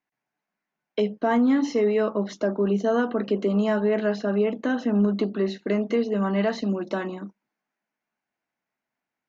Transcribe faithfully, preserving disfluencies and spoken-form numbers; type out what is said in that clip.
España se vio obstaculizada porque tenía guerras abiertas en múltiples frentes de manera simultánea.